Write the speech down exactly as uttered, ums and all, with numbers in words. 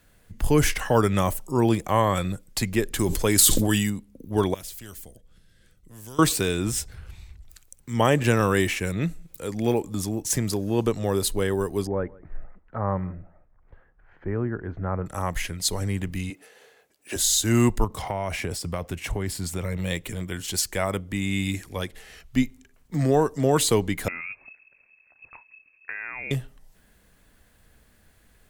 pushed hard enough early on to get to a place where you were less fearful versus my generation. A little, this seems a little bit more this way where it was like, um, failure is not an option. So I need to be just super cautious about the choices that I make. And there's just gotta be like, be more, more so because